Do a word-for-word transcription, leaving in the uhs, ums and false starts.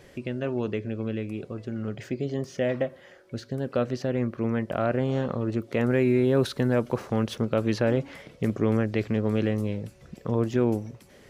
के अंदर वो देखने को मिलेगी। और जो नोटिफिकेशन सेट है उसके अंदर काफ़ी सारे इम्प्रूवमेंट आ रहे हैं। और जो कैमरा यूआई है उसके अंदर आपको फ़ॉन्ट्स में काफ़ी सारे इम्प्रूवमेंट देखने को मिलेंगे। और जो